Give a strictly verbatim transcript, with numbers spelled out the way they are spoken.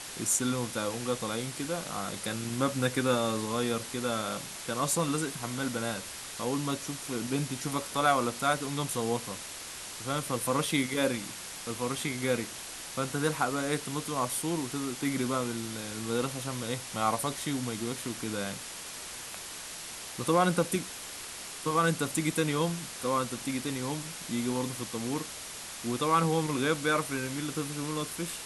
السلم بتاع اونجا طالعين كده، ع- كان مبنى كده صغير كده، كان اصلا لازق في حمام البنات. اول ما تشوف بنت تشوفك طالع ولا بتاع تقوم جايه مصوتة، فاهم؟ فالفراش يجي جري، فالفراش يجي جري، فانت تلحق بقى ايه تنط من على السور وتجري بقى من المدرسة عشان ما ايه ما يعرفكش وما يجيبكش وكده يعني. وطبعا انت بتيجي طبعا انت بتيجي تاني يوم طبعا انت بتيجي تاني يوم يجي برضه في الطابور، وطبعا هو من الغياب بيعرف ان مين اللي طفش ومين اللي ما طفش.